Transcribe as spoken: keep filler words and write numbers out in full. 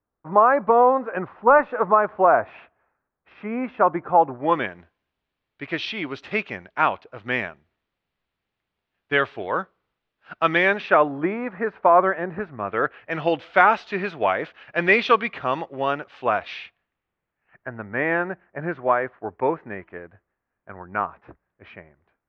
of my bones and flesh of my flesh. She shall be called woman, because she was taken out of man. Therefore, a man shall leave his father and his mother, and hold fast to his wife, and they shall become one flesh. And the man and his wife were both naked, and were not ashamed.